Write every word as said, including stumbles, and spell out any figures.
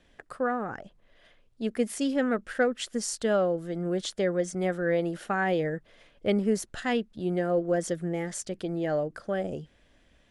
cry. You could see him approach the stove in which there was never any fire, and whose pipe, you know, was of mastic and yellow clay.